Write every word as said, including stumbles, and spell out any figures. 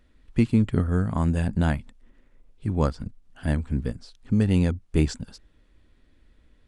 Speaking to her on that night, he wasn't, I am convinced, committing a baseness.